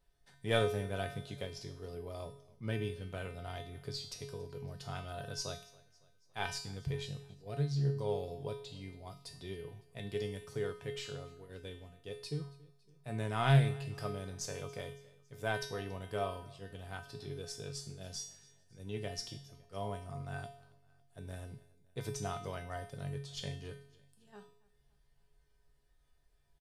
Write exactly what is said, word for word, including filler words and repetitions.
The other thing that I think you guys do really well, maybe even better than I do, because you take a little bit more time at it, it's like asking the patient, what is your goal? What do you want to do? And getting a clear picture of where they want to get to. And then I can come in and say, okay, if that's where you want to go, you're going to have to do this, this, and this. And then you guys keep them going on that. And then if it's not going right, then I get to change it.